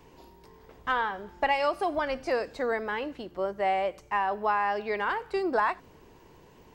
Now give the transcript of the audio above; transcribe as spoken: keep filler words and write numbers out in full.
Um, but I also wanted to, to remind people that uh, while you're not doing black,